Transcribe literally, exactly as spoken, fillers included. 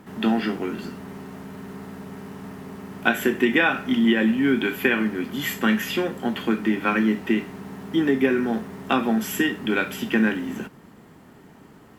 dangereuse. À cet égard, il y a lieu de faire une distinction entre des variétés inégalement avancées de la psychanalyse.